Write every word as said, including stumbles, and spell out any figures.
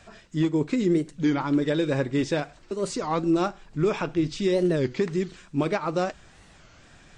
iyagoo ka yimid dhinaca magaalada Hargeysa oo si codna loo xaqiijiyay kadib magacda